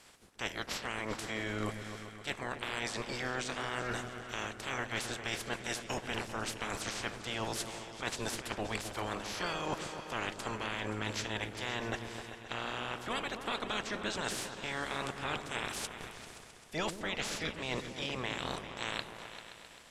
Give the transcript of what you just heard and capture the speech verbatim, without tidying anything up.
that you're trying to get more eyes and ears on. Uh, Tyler Geiss's Basement is open for sponsorship deals. Mentioned this a couple weeks ago on the show. Thought I'd come by and mention it again. Uh, if you want me to talk about your business here on the podcast, feel free to shoot me an email at